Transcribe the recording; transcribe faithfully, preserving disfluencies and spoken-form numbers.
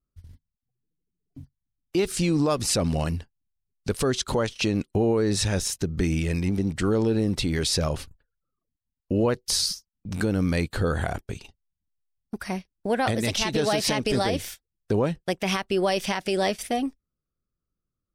if you love someone, the first question always has to be, and even drill it into yourself, what's going to make her happy? Okay. What else? And is it happy wife, happy life? The what? Like the happy wife, happy life thing?